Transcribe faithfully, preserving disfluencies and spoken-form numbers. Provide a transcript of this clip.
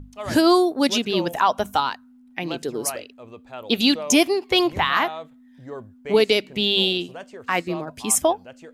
All right. Who would Let's you be without the thought, I need to lose right weight? Of the pedal. If you so didn't think you that, would it be, so I'd be more peaceful? That's your